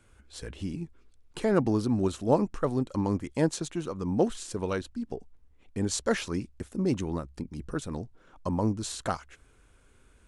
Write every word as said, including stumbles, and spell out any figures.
said he, "cannibalism was long prevalent among the ancestors of the most civilized people, and especially, if the Major will not think me personal, among the Scotch."